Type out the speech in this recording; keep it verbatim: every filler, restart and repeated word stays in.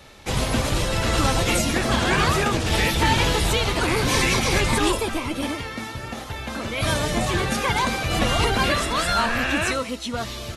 見せてあげる。これが私の力。赤き城壁は